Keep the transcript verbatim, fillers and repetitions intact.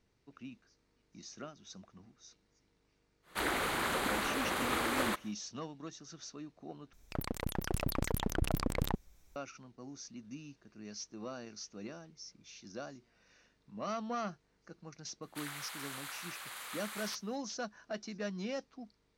крик и сразу сомкнулся. Мальчишка снова бросился в свою комнату. На крашеном полу следы, которые, остывая, растворялись и исчезали. «Мама!» — как можно спокойнее сказал мальчишка. «Я проснулся, а тебя нету!»